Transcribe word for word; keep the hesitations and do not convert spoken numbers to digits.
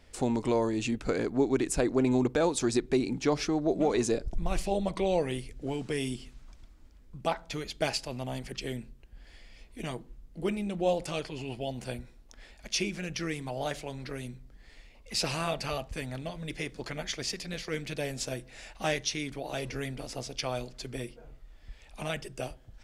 Form of glory, as you put it, what would it take? Winning all the belts, or is it beating Joshua? What What is it? My form of glory will be back to its best on the ninth of June. You know, winning the world titles was one thing. Achieving a dream, a lifelong dream, it's a hard, hard thing, and not many people can actually sit in this room today and say, I achieved what I dreamed as, as a child to be. And I did that.